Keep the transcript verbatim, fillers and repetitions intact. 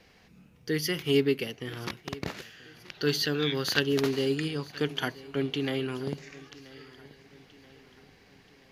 तो इसे हे भी कहते हैं। हाँ, तो इससे हमें बहुत सारी मिल जाएगी। ओके, ट्वेंटी नाइन हो गई।